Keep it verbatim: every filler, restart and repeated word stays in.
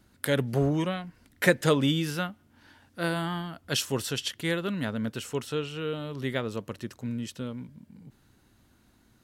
carbura, catalisa uh, as forças de esquerda, nomeadamente as forças uh, ligadas ao Partido Comunista